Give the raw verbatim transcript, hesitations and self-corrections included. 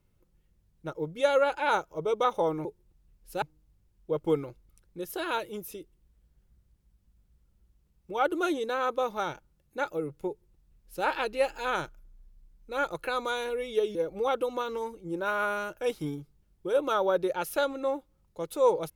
Na obiara a ɔbɛba hɔ no saa wɔpo no. Ne saa nti, mmoadoma nyinaa ba hɔ a na ɔrepo. Saa adeɛ a na ɔkraman reyɛ yɛ mmoadoma no nyinaa ahi. Wei ma wɔde asɛm no kɔtoo